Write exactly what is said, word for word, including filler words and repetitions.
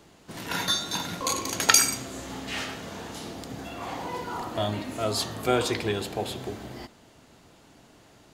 and as vertically as possible.